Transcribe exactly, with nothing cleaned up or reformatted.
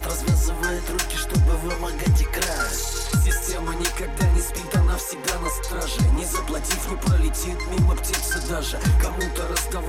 развязывает руки, чтобы вымогать и красть. Система никогда не спит, она всегда на страже. Не заплатив, не пролетит мимо птицы даже. Кому-то расставать